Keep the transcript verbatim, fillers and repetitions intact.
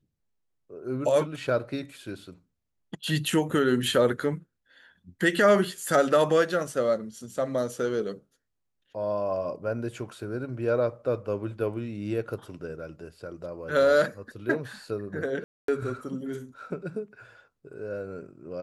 Öbür Abi türlü şarkıyı küsüyorsun. hiç yok öyle bir şarkım. Peki abi Selda Bağcan sever misin? Sen ben severim. Aa, ben de çok severim. Bir ara hatta W W E'ye katıldı herhalde Selda Bağcan. He. Hatırlıyor musun sen onu? Evet hatırlıyorum. Yani